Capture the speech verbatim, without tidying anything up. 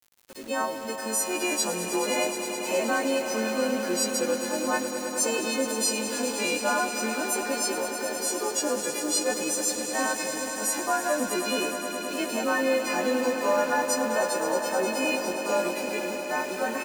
세계 전도에 대만이 붉은 글씨체로 사용한 제일 도시 타이베이가 붉은색 글씨로 수도처럼 표시가 되어 있었습니다. 사관원들이 이게 대만을 다른 국가와 마찬가지로 별개의 국가로 표기를 했다. 이걸